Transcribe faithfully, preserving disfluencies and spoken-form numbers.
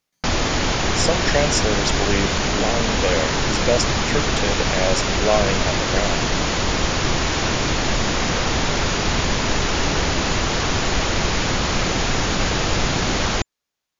Some translators believe "lying there" is best interpreted as "lying on the ground".